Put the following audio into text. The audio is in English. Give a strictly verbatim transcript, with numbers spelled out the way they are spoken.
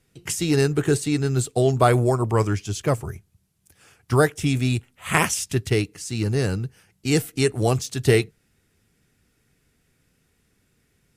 C N N because C N N is owned by Warner Brothers Discovery. DirecTV has to take C N N if it wants to take